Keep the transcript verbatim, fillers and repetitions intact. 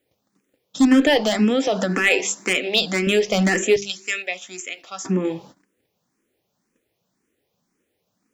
He noted that most of the bikes that meet the new standards use lithium batteries and cost more.